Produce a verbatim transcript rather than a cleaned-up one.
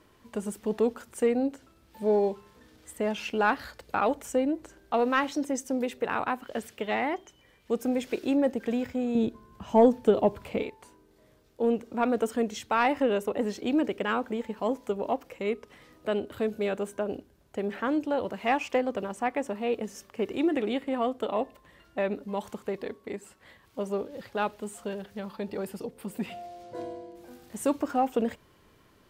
dass es Produkte sind, die sehr schlecht gebaut sind. Aber meistens ist es zum Beispiel auch einfach ein Gerät, wo zum Beispiel immer der gleiche Halter abgeht. Und wenn man das könnte speichern, so, es ist immer der genau gleiche Halter, der abgeht, dann könnte man ja das dann dem Händler oder Hersteller dann auch sagen, so, hey, es geht immer der gleiche Halter ab, ähm, mach doch dort etwas. Also ich glaube, das äh, ja, könnte unser Opfer sein. Eine Superkraft, die ich